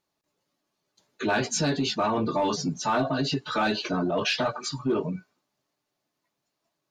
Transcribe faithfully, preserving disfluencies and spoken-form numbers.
Gleichzeitig waren draußen zahlreiche Treichler lautstark zu hören.